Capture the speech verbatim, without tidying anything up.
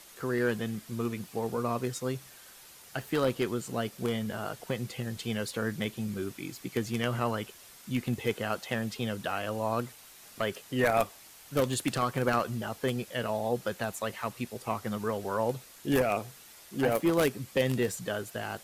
career and then moving forward, obviously. I feel like it was like when uh, Quentin Tarantino started making movies, because you know how like you can pick out Tarantino dialogue, like yeah, they'll just be talking about nothing at all, but that's like how people talk in the real world. Yeah, yeah. I feel like Bendis does that